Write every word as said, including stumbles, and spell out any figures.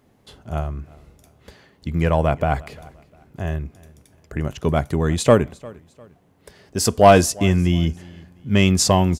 um, you can get all that back and pretty much go back to where you started. This applies in the main song